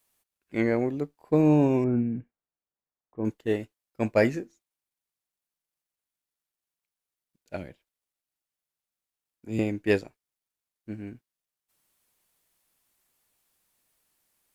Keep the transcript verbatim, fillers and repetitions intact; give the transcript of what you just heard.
Hagámoslo con... ¿Con qué? ¿Con países? A ver, eh, empieza. Ujú.